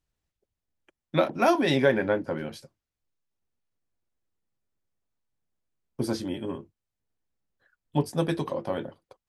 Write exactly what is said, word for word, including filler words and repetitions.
ラ、ラーメン以外には何食べました？お刺身、うん。もつ鍋とかは食べなかった。